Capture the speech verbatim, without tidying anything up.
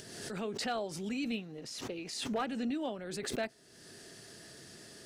hotels leaving this space? Why do the new owners expect